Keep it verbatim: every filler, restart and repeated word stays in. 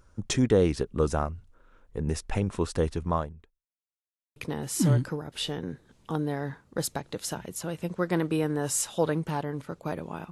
Two days at Lausanne in this painful state of mind. Weakness or mm-hmm. corruption on their respective sides. So I think we're going to be in this holding pattern for quite a while.